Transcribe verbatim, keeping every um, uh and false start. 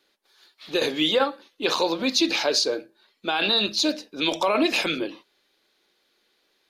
Dehbiya ixḍeb-itt-id Ḥasan, meɛna nettat d Meqqran i tḥemmel.